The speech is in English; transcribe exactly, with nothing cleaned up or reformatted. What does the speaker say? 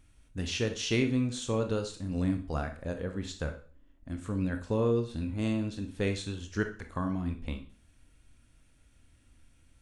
They shed shavings, sawdust, and lampblack at every step, and from their clothes and hands and faces dripped the carmine paint.